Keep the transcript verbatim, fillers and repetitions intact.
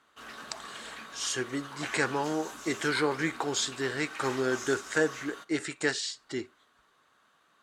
Ce médicament est aujourd'hui considéré comme de faible efficacité.